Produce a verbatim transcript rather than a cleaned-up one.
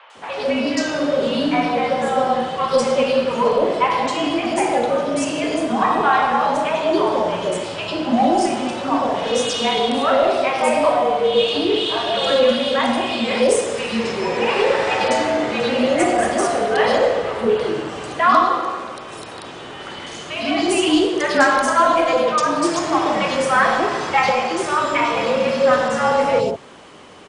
Individually and as a complicated role, application psychology is not part of any topic. It moves between topics. Therefore, as I already uh, told you in my previous video, okay? It is released as a discover routine. Now, we will see the transfer of electrons to complex one, that is from analytic transfer of electrons.